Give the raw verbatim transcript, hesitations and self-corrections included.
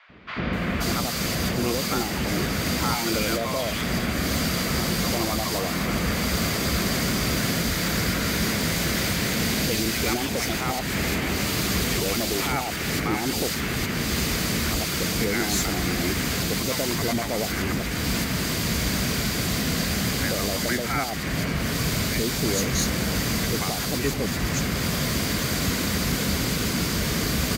ครับดูลักษณะของทางเลยแล้วก็ต้องระมัดระวังเป็นเสียงน้ำตกนะครับเดี๋ยวมาดูภาพน้ำตกจะสวยงามขนาดไหนผมก็ต้องระมัดระวังนะครับแต่เราต้องได้ภาพสวยๆไปฝากท่านผู้ชม